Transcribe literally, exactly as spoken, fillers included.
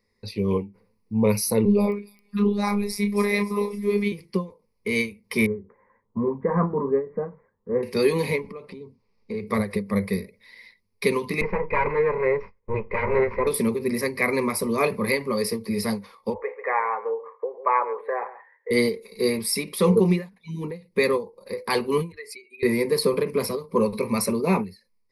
alimentación más saludable. Saludable, sí, por ejemplo, yo he visto eh, que muchas hamburguesas, eh, te doy un ejemplo aquí, eh, para que, para que, que no utilizan carne de res ni carne de cerdo, sino que utilizan carne más saludable. Por ejemplo, a veces utilizan o pescado o pavo, o sea, eh, eh, sí son comidas comunes, pero eh, algunos ingresi- ingredientes son reemplazados por otros más saludables.